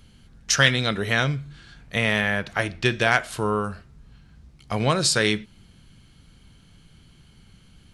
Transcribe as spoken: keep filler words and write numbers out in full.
training under him. And I did that for, I want to say,